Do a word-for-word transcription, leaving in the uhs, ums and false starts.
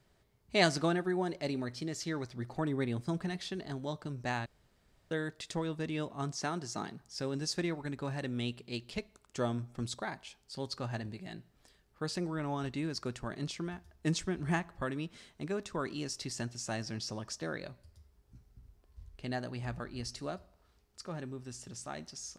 Hey, how's it going everyone? Eddie Martinez here with Recording Radio and Film Connection, and welcome back to another tutorial video on sound design. So in this video, we're going to go ahead and make a kick drum from scratch. So let's go ahead and begin. First thing we're going to want to do is go to our instrument, instrument rack, pardon me, and go to our E S two synthesizer and select stereo. Okay, now that we have our E S two up, let's go ahead and move this to the side just